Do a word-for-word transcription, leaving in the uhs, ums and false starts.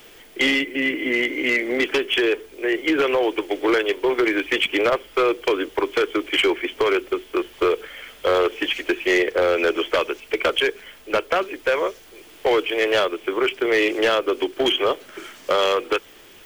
И, и, и, и мисля, че и за новото поколение българи, за всички нас, този процес е отишъл в историята с а, всичките си а, недостатъци. Така че на тази тема повече ние няма да се връщаме и няма да допусна а, да